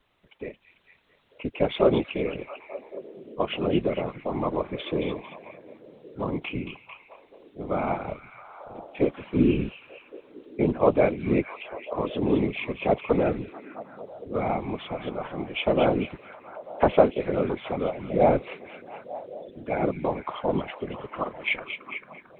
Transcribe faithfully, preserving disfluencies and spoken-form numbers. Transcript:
که کسانی که آشنایی دارن با مباحث بانکی و فقهی اینها در یک آزمونی شرکت کنند و مصاحبه هم بشوند، پس از احراز صلاحیت در بانک ها مشغول به کار بشن.